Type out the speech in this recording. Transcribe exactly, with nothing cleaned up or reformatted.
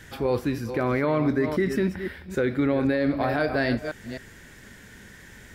whilst this is going on with their kitchen, so good on them. I hope they